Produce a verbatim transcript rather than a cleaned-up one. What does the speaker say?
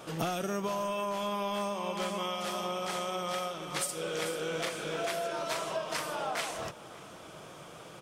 ارباب من